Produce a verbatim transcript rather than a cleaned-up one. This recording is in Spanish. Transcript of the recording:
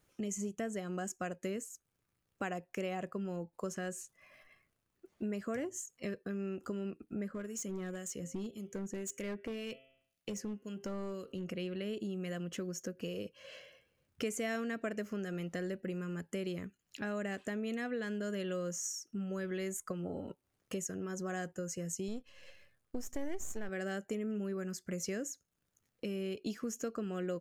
necesitas de ambas partes para crear como cosas mejores, eh, um, como mejor diseñadas y así. Entonces creo que es un punto increíble y me da mucho gusto que, que sea una parte fundamental de Prima Materia. Ahora, también hablando de los muebles como que son más baratos y así, ustedes la verdad tienen muy buenos precios, eh, y justo como lo